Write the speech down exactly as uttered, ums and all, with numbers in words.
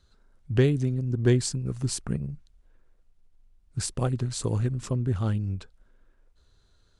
bathing in the basin of the spring. The spider saw him from behind.